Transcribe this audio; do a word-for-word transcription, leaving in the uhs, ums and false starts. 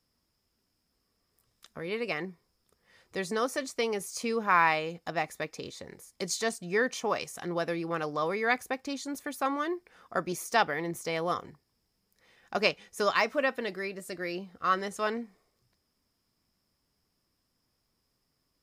I'll read it again. There's no such thing as too high of expectations. It's just your choice on whether you want to lower your expectations for someone or be stubborn and stay alone. Okay, so I put up an agree, disagree on this one.